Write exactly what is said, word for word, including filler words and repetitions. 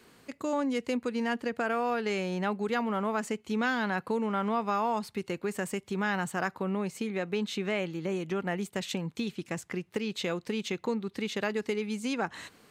Conti, è tempo di In altre parole. Inauguriamo una nuova settimana con una nuova ospite. Questa settimana sarà con noi Silvia Bencivelli. Lei è giornalista scientifica, scrittrice, autrice e conduttrice radiotelevisiva.